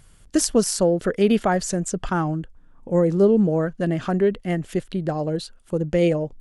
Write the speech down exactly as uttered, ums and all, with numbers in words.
This was sold for eighty-five cents a pound, or a little more than one hundred fifty dollars for the bale.